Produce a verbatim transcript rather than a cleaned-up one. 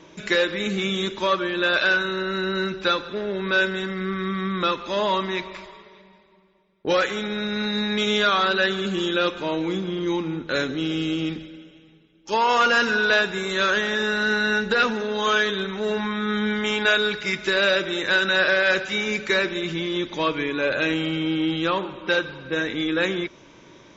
به قبل أن تقوم من مقامك وإني عليه لقوي أمين قال الذي عنده علم من الكتاب أنا آتيك به قبل أن يرتد إليك